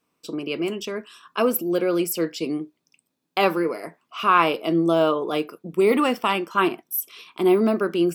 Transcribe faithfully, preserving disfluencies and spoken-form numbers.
social media manager, I was literally searching everywhere, high and low, like, where do I find clients? And I remember being